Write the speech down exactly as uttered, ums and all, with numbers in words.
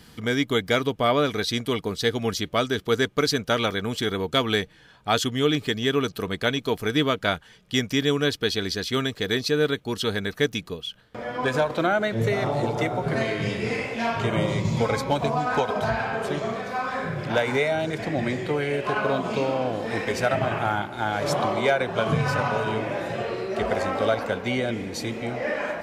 El médico Edgardo Pava, del recinto del Consejo Municipal, después de presentar la renuncia irrevocable, asumió el ingeniero electromecánico Freddy Vaca, quien tiene una especialización en gerencia de recursos energéticos. Desafortunadamente, el tiempo que me, que me corresponde es muy corto, ¿sí? La idea en este momento es de pronto empezar a, a, a estudiar el plan de desarrollo que presentó la alcaldía, el municipio,